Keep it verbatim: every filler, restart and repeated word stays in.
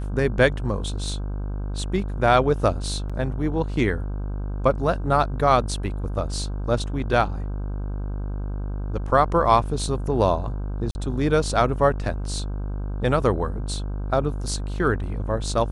They begged Moses, "Speak thou with us, and we will hear, but let not God speak with us, lest we die." The proper office of the law is to lead us out of our tents, in other words, out of the security of our self